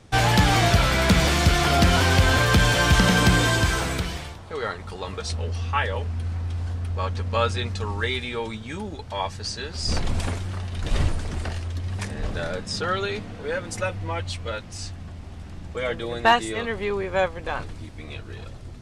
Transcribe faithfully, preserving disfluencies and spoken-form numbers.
Here we are in Columbus, Ohio. About to buzz into Radio U offices. And uh, it's early. We haven't slept much, but we are doing the best interview we've ever done. Keeping it real.